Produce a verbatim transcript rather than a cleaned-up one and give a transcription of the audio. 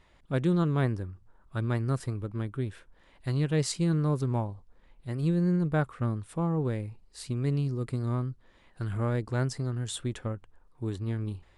I do not mind them, I mind nothing but my grief, and yet I see and know them all, and even in the background, far away, see Minnie looking on, and her eye glancing on her sweetheart, who is near me.